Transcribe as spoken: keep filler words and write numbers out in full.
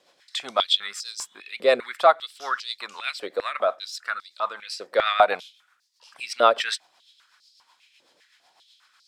too much. And he says, again, we've talked before, Jake, and last week a lot about this kind of the otherness of God, and he's not just